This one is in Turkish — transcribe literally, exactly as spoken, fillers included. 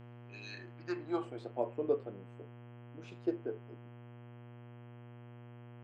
Eee, bir de biliyorsun, işte, patronu da tanıyorsun. Bu şirkette